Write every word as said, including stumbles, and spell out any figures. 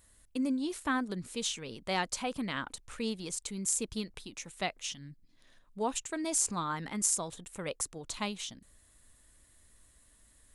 In the Newfoundland fishery, they are taken out previous to incipient putrefaction, washed from their slime and salted for exportation.